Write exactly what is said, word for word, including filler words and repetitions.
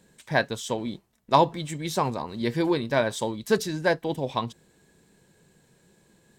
Pad 的收益，然后 B G B 上涨呢，也可以为你带来收益。这其实在多头行情